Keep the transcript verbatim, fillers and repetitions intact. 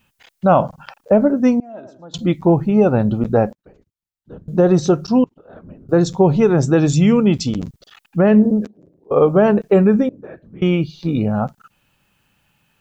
Now, everything else must be coherent with that. There is a truth. I mean, there is coherence. There is unity. When uh, when anything that we hear